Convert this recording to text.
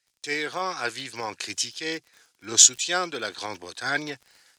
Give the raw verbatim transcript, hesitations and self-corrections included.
Téhéran a vivement critiqué le soutien de la Grande-Bretagne